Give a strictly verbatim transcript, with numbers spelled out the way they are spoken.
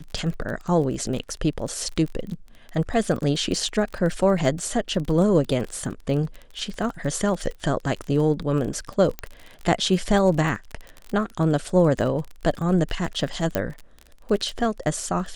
temper always makes people stupid, and presently she struck her forehead such a blow against something, she thought herself it felt like the old woman's cloak, that she fell back, not on the floor though, but on the patch of heather, which felt as soft